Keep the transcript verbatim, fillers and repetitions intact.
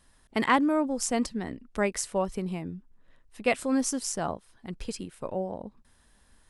An admirable sentiment breaks forth in him, forgetfulness of self and pity for all.